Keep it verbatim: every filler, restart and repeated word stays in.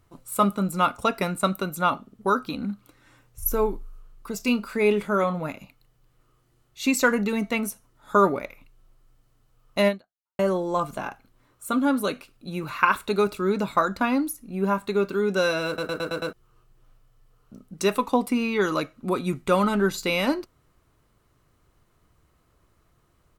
something's not clicking, something's not working. So Christine created her own way. She started doing things her way. And I love that. Sometimes, like, you have to go through the hard times. You have to go through the difficulty or, like, what you don't understand